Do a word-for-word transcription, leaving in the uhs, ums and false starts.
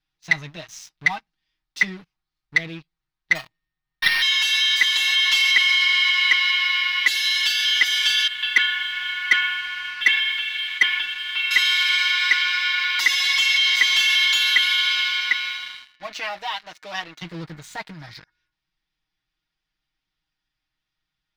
Sounds like this. One, two, ready, go. Once you have that, let's go ahead and take a look at the second measure.